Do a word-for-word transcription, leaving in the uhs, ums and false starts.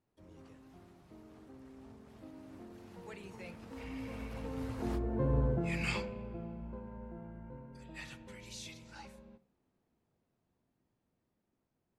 What do you think? You know, I led a pretty shitty life.